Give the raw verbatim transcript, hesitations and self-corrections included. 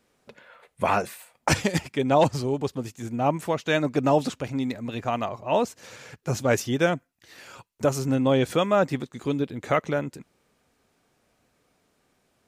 Valve. Genau so muss man sich diesen Namen vorstellen und genauso sprechen die Amerikaner auch aus. Das weiß jeder. Das ist eine neue Firma, die wird gegründet in Kirkland